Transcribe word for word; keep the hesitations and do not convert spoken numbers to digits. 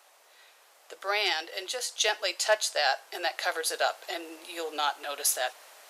the brand and just gently touch that, and that covers it up, and you'll not notice that.